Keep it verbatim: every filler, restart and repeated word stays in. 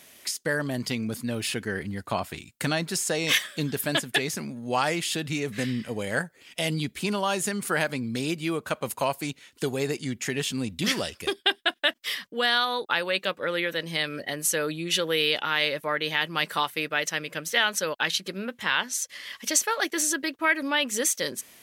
experimenting with no sugar in your coffee. Can I just say in defense of Jason, why should he have been aware? And you penalize him for having made you a cup of coffee the way that you traditionally do like it. Well, I wake up earlier than him, and so usually I have already had my coffee by the time he comes down, so I should give him a pass. I just felt like this is a big part of my existence.